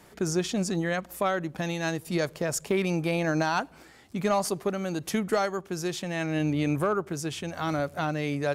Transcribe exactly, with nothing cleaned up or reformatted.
positions in your amplifier depending on if you have cascading gain or not. You can also put them in the tube driver position and in the inverter position on a, on a uh,